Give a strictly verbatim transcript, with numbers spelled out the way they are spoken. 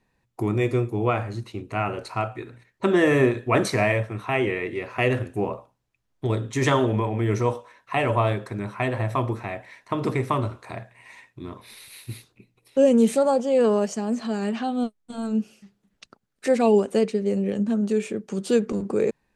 国内跟国外还是挺大的差别的。他们玩起来很嗨，也也嗨得很过。我就像我们我们有时候嗨的话，可能嗨的还放不开，他们都可以放得很开。有没有？对你说到这个，我想起来他们，嗯，至少我在这边的人，他们就是不醉不归。